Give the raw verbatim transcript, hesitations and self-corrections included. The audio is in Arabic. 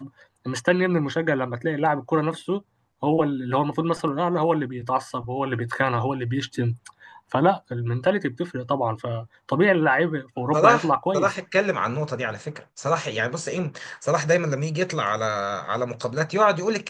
مستني من المشجع لما تلاقي لاعب الكوره نفسه هو اللي هو المفروض مثلا الاعلى هو اللي بيتعصب، هو اللي بيتخانق، هو اللي بيشتم. فلا المنتاليتي بتفرق طبعا، فطبيعي اللعيب في اوروبا يطلع صلاح كويس. صلاح اتكلم عن النقطه دي على فكره. صلاح يعني بص ايه، صلاح دايما لما يجي يطلع على على مقابلات يقعد يقول لك